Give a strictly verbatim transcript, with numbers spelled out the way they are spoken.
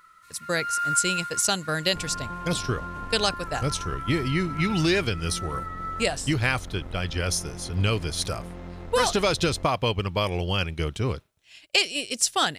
its bricks and seeing if it's sunburned interesting. That's true. Good luck with that. That's true. You you you live in this world. Yes. You have to digest this and know this stuff. Well, the rest of us just pop open a bottle of wine and go to it. It, it. It's fun.